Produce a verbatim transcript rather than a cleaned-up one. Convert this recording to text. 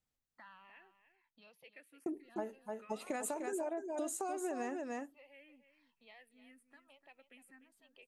Tá. E eu sei que as suas crianças As gostam. crianças adoram, tu sabe, né? E as minhas também. Tava pensando assim, o que